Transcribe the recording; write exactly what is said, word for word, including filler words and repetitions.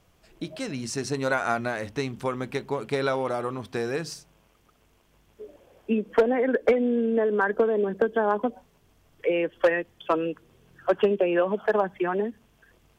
¿Y qué dice, señora Ana, este informe que, que elaboraron ustedes? Y fue en el, en el marco de nuestro trabajo, eh, fue son ochenta y dos observaciones